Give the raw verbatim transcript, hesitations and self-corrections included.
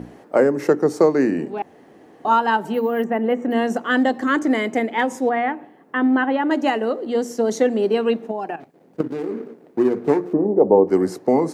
I am Shakasali. All our viewers and listeners on the continent and elsewhere, I'm Mariama Diallo, your social media reporter. Today, we are talking about the response